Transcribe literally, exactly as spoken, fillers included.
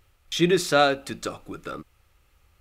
She decided to talk with them.